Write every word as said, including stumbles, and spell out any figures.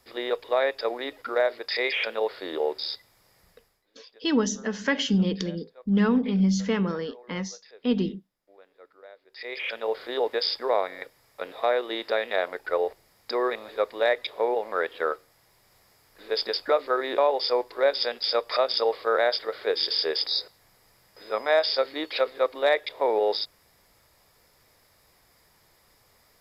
He applied to weak gravitational fields. He was affectionately known in his family as Eddie. When the gravitational field is strong and highly dynamical during the black hole merger. This discovery also presents a puzzle for astrophysicists. The mass of each of the black holes